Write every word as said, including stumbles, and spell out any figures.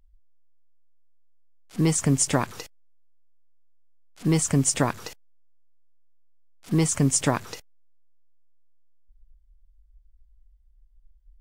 misconstruct, misconstruct, misconstruct.